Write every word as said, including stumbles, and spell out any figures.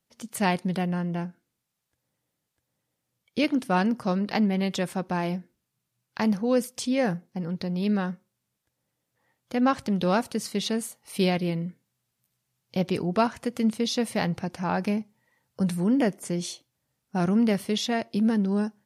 die Zeit miteinander. Irgendwann kommt ein Manager vorbei, ein hohes Tier, ein Unternehmer. Der macht im Dorf des Fischers Ferien. Er beobachtet den Fischer für ein paar Tage und wundert sich, warum der Fischer immer nur